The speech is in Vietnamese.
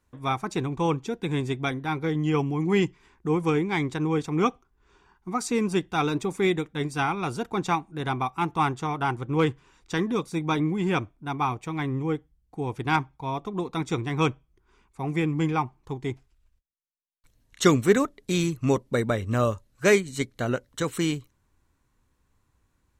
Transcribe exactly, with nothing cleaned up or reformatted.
và Phát triển nông thôn trước tình hình dịch bệnh đang gây nhiều mối nguy đối với ngành chăn nuôi trong nước. Vaccine dịch tả lợn châu Phi được đánh giá là rất quan trọng để đảm bảo an toàn cho đàn vật nuôi, tránh được dịch bệnh nguy hiểm, đảm bảo cho ngành nuôi của Việt Nam có tốc độ tăng trưởng nhanh hơn. Phóng viên Minh Long thông tin. Chủng virus I một bảy bảy N gây dịch tả lợn châu Phi